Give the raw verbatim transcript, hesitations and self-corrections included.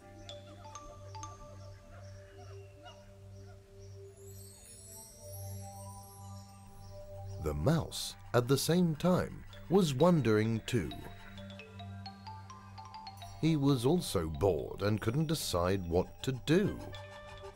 The mouse, at the same time, was wondering too. He was also bored and couldn't decide what to do.